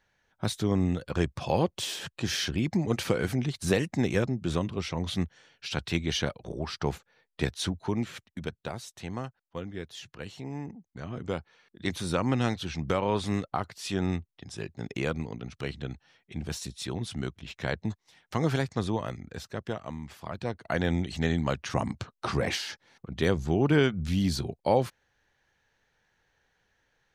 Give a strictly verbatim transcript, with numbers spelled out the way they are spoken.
hast du einen Report geschrieben und veröffentlicht, Seltene Erden, besondere Chancen, strategischer Rohstoff der Zukunft. Über das Thema wollen wir jetzt sprechen, ja, über den Zusammenhang zwischen Börsen, Aktien, den seltenen Erden und entsprechenden Investitionsmöglichkeiten. Fangen wir vielleicht mal so an. Es gab ja am Freitag einen, ich nenne ihn mal Trump-Crash. Und der wurde wie so oft